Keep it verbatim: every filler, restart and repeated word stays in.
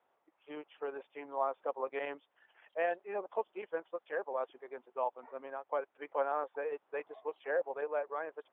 huge for this team the last couple of games. And, you know, the Colts defense looked terrible last week against the Dolphins. I mean, not quite, to be quite honest, they, they just looked terrible. They let Ryan Fitzpatrick